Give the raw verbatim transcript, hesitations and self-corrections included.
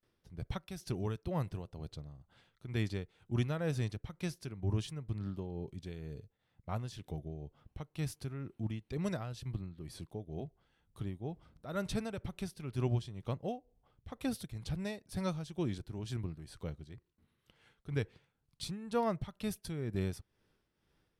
근데 팟캐스트를 오랫동안 들어왔다고 했잖아. 근데 이제 우리나라에서 이제 팟캐스트를 모르시는 분들도 이제 많으실 거고, 팟캐스트를 우리 때문에 아신 분들도 있을 거고, 그리고 다른 채널의 팟캐스트를 들어보시니까 어? 팟캐스트 괜찮네? 생각하시고 이제 들어오시는 분들도 있을 거야, 그지? 근데 진정한 팟캐스트에 대해서